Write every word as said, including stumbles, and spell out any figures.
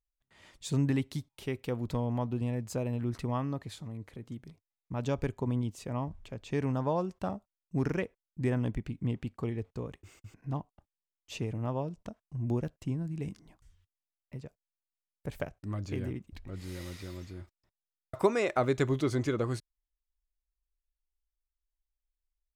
Ci sono delle chicche che ho avuto modo di analizzare nell'ultimo anno che sono incredibili, ma già per come inizia, no? Cioè, c'era una volta un re, diranno i pi- miei piccoli lettori. No, c'era una volta un burattino di legno. Eh già, perfetto. Magia, devi dire. magia, magia, magia. Come avete potuto sentire da questo